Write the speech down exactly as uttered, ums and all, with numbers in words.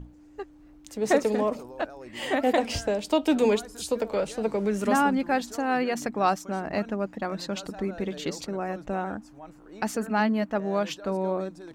Тебе с этим норм? Я так считаю. Что ты думаешь, что такое, что такое быть взрослым? Да, мне кажется, я согласна. Это вот прямо все, что ты перечислила. Это осознание того, что